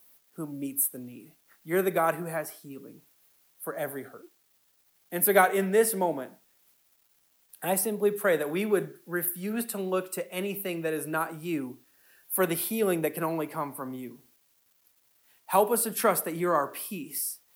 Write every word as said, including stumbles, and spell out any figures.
who meets the need. You're the God who has healing for every hurt. And so, God, in this moment, I simply pray that we would refuse to look to anything that is not you for the healing that can only come from you. Help us to trust that you're our peace